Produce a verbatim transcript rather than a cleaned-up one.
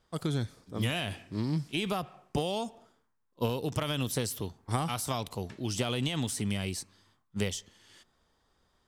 Akože? Tam... Nie. Mm. Iba po o, upravenú cestu. Aha. Asfaltkou. Už ďalej nemusím ja ísť. Vieš.